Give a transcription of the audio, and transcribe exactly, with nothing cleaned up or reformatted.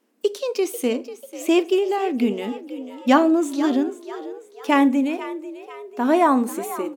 İkincisi, Sevgililer Günü, yalnızların kendini daha yalnız hissettiği,